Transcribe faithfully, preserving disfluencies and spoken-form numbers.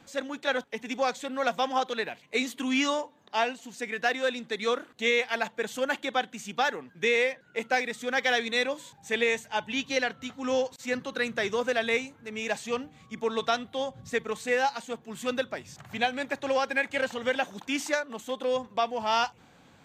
Ser muy claro, este tipo de acción no las vamos a tolerar. He instruido al subsecretario del Interior que a las personas que participaron de esta agresión a carabineros se les aplique el artículo ciento treinta y dos de la Ley de Migración y por lo tanto se proceda a su expulsión del país. Finalmente esto lo va a tener que resolver la justicia. Nosotros vamos a